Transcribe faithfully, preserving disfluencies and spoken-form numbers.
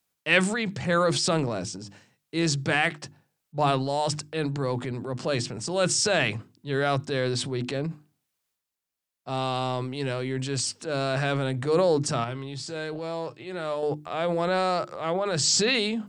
every pair of sunglasses is backed by lost and broken replacements. So let's say you're out there this weekend. Um, you know, you're just uh, having a good old time, and you say, well, you know, I wanna, I wanna see